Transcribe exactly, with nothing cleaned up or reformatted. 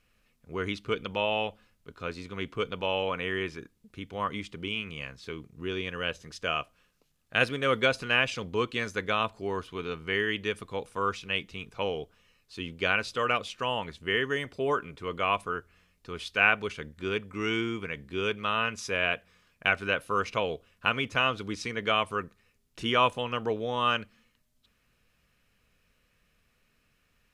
and where he's putting the ball, because he's going to be putting the ball in areas that people aren't used to being in. So really interesting stuff. As we know, Augusta National bookends the golf course with a very difficult first and eighteenth hole. So you've got to start out strong. It's very, very important to a golfer to establish a good groove and a good mindset after that first hole. How many times have we seen a golfer tee off on number one,